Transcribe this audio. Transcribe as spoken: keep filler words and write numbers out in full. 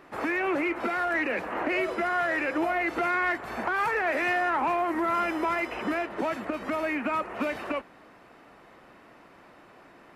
Field, he buried it. He buried it way back. Out of here. Home run. Mike Schmidt puts the Phillies up six to